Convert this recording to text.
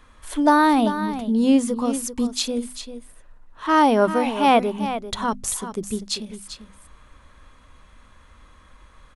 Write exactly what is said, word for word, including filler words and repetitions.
flying, flying with musical, musical speeches, speeches high overhead, high overhead in the tops of the beaches.